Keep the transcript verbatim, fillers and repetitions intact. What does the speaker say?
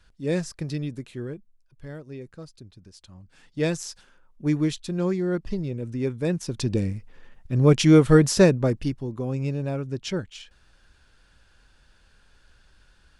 Yes, continued the curate, apparently accustomed to this tone. Yes, we wish to know your opinion of the events of today, and what you have heard said by people going in and out of the church.